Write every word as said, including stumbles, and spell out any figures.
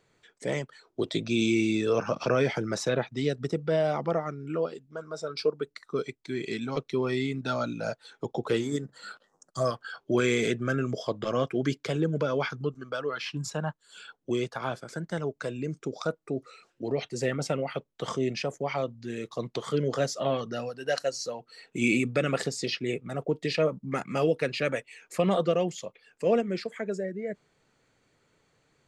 فاهم؟ وتيجي ر- رايح المسارح ديت بتبقى عبارة عن اللي هو إدمان، مثلا شرب الكو... الك- اللي هو الكوكايين ده ولا الكوكايين. اه. وإدمان المخدرات، وبيتكلموا بقى واحد مدمن بقاله عشرين سنة ويتعافى. فأنت لو كلمته وخدته ورحت زي مثلا واحد تخين شاف واحد كان تخين وخس، اه ده ده ده خس اهو، ي- يبقى انا ما خسش ليه؟ ما انا كنت شبه ما ما هو كان شبهي، فانا اقدر اوصل. فهو لما يشوف حاجة زي دي